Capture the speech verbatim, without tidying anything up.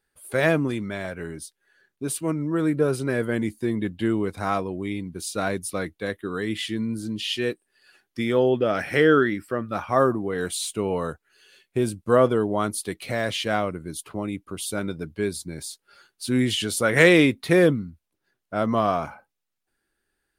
Family Matters. This one really doesn't have anything to do with Halloween besides like decorations and shit. The old uh, Harry from the hardware store, his brother wants to cash out of his twenty percent of the business. So he's just like, hey, Tim, I'm uh,